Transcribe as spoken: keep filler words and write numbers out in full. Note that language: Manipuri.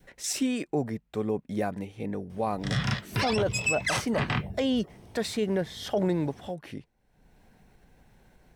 ꯁꯤ ꯏ ꯑꯣꯒꯤ ꯇꯣꯂꯣꯞ ꯌꯥꯝꯅ ꯍꯦꯟꯅ ꯋꯥꯡꯅ ꯐꯪꯂꯛꯄ ꯑꯁꯤꯅ ꯑꯩ ꯇꯁꯦꯡꯅ ꯁꯥꯎꯅꯤꯡꯕ ꯐꯥꯎꯈꯤ ꯫